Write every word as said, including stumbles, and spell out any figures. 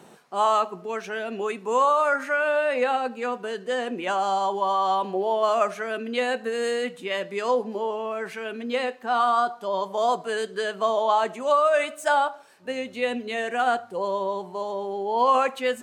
Ach, Boże mój, Boże, jak ja będę miała, może mnie będzie bił, może mnie katował, będę wołać ojca, będzie mnie ratował, ojciec.